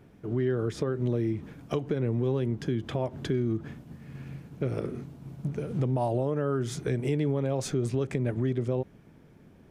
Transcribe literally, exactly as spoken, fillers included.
We are certainly open and willing to talk to uh, the, the mall owners and anyone else who is looking at redevelopment.